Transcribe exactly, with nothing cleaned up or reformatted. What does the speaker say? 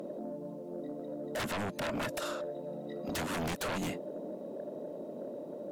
Elle va vous permettre de vous nettoyer.